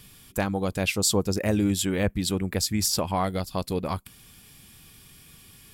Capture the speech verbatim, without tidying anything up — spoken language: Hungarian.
támogatásról szólt az előző epizódunk, ezt visszahallgathatod.